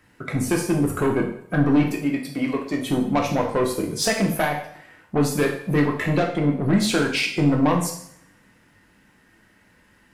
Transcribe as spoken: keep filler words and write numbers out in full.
were consistent with COVID and believed it needed to be looked into much more closely. The second fact was that they were conducting research in the months